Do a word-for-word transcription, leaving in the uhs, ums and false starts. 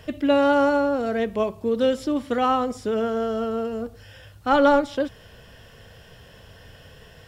Pleure beaucoup de souffrance à l'enche.